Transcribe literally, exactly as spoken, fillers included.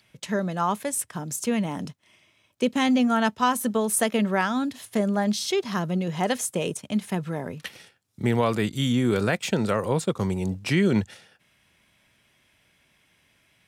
Her term in office comes to an end. Depending on a possible second round, Finland should have a new head of state in February. Meanwhile, the E U elections are also coming in June.